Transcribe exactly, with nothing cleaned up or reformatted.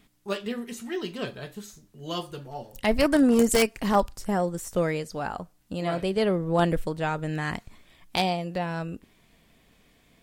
Like, it's really good. I just love them all. I feel the music helped tell the story as well. You know, right. They did a wonderful job in that. And um,